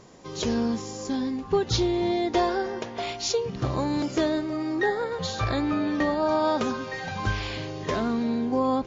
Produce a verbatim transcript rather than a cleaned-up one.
就算不知道心痛怎么闪落，让我